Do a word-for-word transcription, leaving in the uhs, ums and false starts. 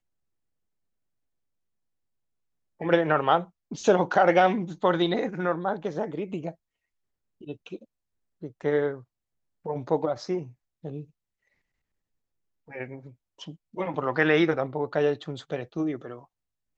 Hombre, normal. Se lo cargan por dinero, normal que sea crítica. Y es que, es que fue un poco así. Él, pues, su- bueno, por lo que he leído, tampoco es que haya hecho un super estudio, pero